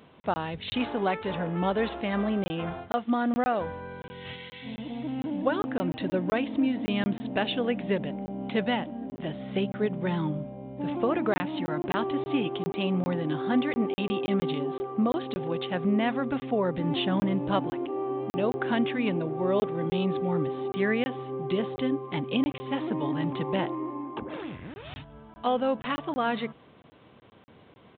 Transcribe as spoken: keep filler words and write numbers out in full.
five, she selected her mother's family name of Monroe. Welcome to the Rice Museum's special exhibit, Tibet, the Sacred Realm. The photographs you're about to see contain more than one hundred eighty images, most of which have never before been shown in public. No country in the world remains more mysterious, distant, and inaccessible than Tibet. Although pathologic